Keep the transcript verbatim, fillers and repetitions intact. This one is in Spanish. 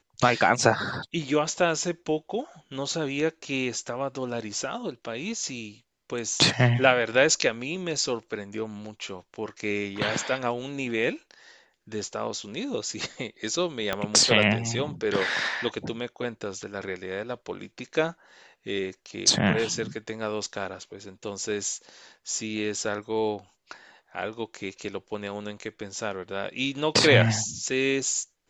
No alcanza. Y yo hasta hace poco no sabía que estaba dolarizado el país y pues Sí, la verdad es que a mí me sorprendió mucho porque ya están a un nivel de Estados Unidos y eso me llama mucho sí, la atención, pero lo que tú me cuentas de la realidad de la política, eh, que sí. puede ser que tenga dos caras, pues entonces sí es algo, algo que, que lo pone a uno en qué pensar, ¿verdad? Y no Sí, creas, es